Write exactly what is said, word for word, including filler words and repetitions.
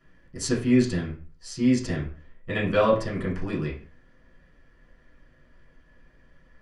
It suffused him, seized him, and enveloped him completely.